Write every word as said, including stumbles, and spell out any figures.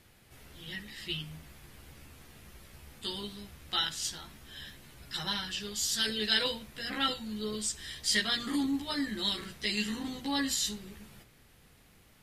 Y al fin todo pasa. Caballos al galope raudos se van rumbo al norte y rumbo al sur.